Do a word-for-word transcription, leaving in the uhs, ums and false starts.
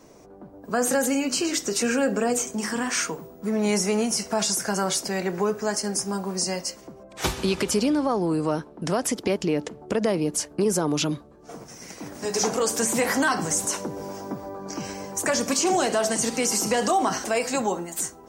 Вас разве не учили, что чужое брать нехорошо? Вы меня извините, Паша сказал, что я любое полотенце могу взять. Екатерина Валуева, двадцать пять лет, продавец, не замужем. Но это же просто сверхнаглость. Скажи, почему я должна терпеть у себя дома твоих любовниц?